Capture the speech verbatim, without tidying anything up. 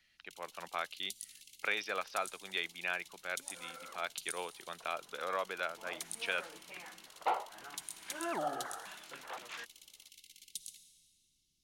che portano pacchi presi all'assalto, quindi ai binari coperti di, di pacchi roti e quant'altro, robe da, da c'è da tutti.